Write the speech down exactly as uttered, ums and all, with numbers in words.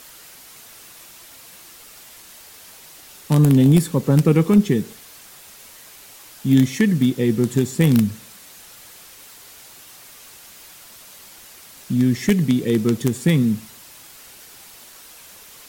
On není schopen to dokončit. You should be able to sing. You should be able to sing.